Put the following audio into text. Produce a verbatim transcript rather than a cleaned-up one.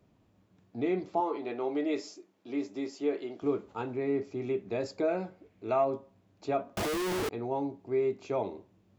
Names found in the nominees' list this year include Andre Filipe Desker, Lau Chiap Khai and Wong Kwei Cheong